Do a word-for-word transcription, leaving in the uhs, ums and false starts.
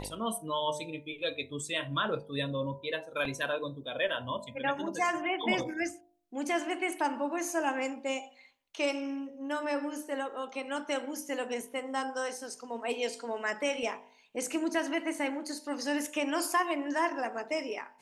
Eso no, no significa que tú seas malo estudiando o no quieras realizar algo en tu carrera, ¿no? Pero muchas no veces, pues, muchas veces tampoco es solamente que no me guste lo, o que no te guste lo que estén dando esos como ellos como materia. Es que muchas veces hay muchos profesores que no saben dar la materia.